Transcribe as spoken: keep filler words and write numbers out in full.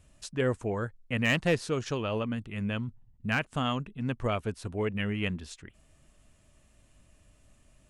therefore, an antisocial element in them not found in the profits of ordinary industry.